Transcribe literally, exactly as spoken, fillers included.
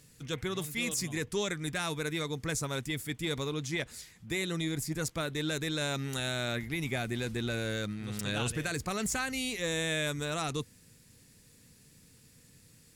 Gianpiero Finzi, direttore unità operativa complessa malattie infettive e patologie dell'università Spa, del, del uh, clinica del, del um, ospedale Spallanzani. Eh, dott-